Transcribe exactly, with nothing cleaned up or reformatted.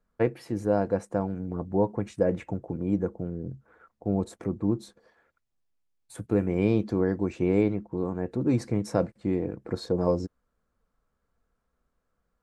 vai precisar gastar uma boa quantidade com comida, com, com outros produtos, suplemento, ergogênico, né? Tudo isso que a gente sabe que o profissional